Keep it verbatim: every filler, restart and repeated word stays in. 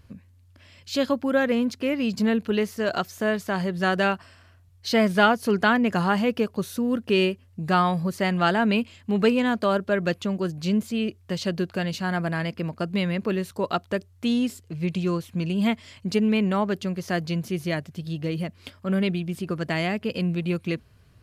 Sheikhupura range के regional police अफसर साहिबजादा शहजाद सुल्तान ने कहा है कि कसूर के गांव हुसैनवाला में मुबैना तौर पर बच्चों को जिनसी तशद्दुद का निशाना बनाने के मुकदमे में पुलिस को अब तक तीस वीडियोस मिली हैं जिनमें नौ बच्चों के साथ जिनसी ज़्यादती की गई है। उन्होंने बीबीसी को बताया कि इन वीडियो क्लिप